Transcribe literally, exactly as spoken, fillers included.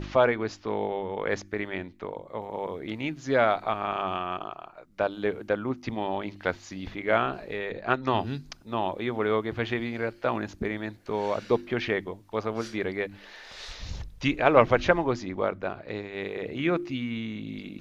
fare questo esperimento. Oh, inizia a- dalle- dall'ultimo in classifica. e- ah no, Mhm. no, io volevo che facevi in realtà un esperimento a doppio cieco. Cosa vuol dire? Che ti- Allora facciamo così, guarda, eh, io ti,